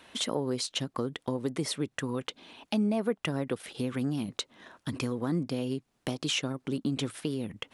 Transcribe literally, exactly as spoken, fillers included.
She always chuckled over this retort and never tired of hearing it, until one day Patty sharply interfered,